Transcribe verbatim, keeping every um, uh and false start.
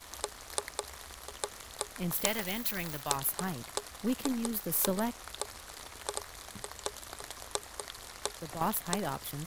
Instead of entering the boss height, we can use the select the boss height option